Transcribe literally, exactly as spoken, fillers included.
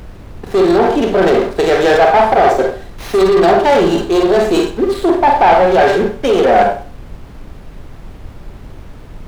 Se ele não quer, por exemplo, você quer viajar para a França, se ele não quer ir, ele vai ser insuportável a viagem inteira.